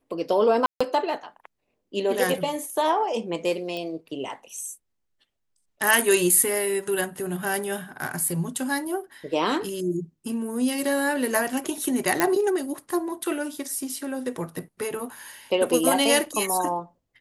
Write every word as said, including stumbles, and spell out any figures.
porque todo lo demás cuesta plata. Y lo otro que he Claro. pensado es meterme en pilates. Ah, yo hice durante unos años, hace muchos años, ¿Ya? y, y muy agradable. La verdad que en general a mí no me gustan mucho los ejercicios, los deportes, pero Pero no puedo pilates es negar que eso, como,